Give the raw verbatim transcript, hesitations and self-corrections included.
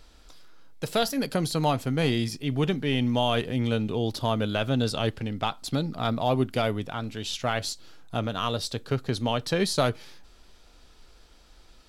The first thing that comes to mind for me is he wouldn't be in my England all-time eleven as opening batsman. Um, I would go with Andrew Strauss um, and Alistair Cook as my two. So